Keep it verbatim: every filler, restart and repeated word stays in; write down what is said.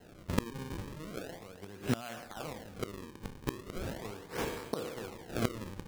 No, I don't.